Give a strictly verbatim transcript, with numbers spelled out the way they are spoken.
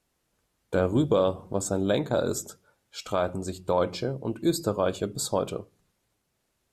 Darüber, was ein Lenker ist, streiten sich Deutsche und Österreicher bis heute.